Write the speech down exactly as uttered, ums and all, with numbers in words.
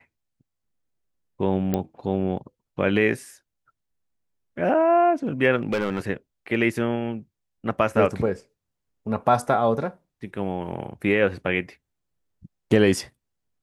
¿Cómo, cómo? ¿Cuál es? Ah, se me olvidaron. Bueno, no sé. ¿Qué le hizo un- una pasta a Pues tú otro? puedes. Una pasta a otra. Así como fideos, espagueti. ¿Qué le dice?